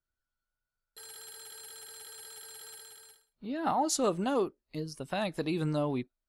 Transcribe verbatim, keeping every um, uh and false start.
Yeah, also of note is the fact that even though we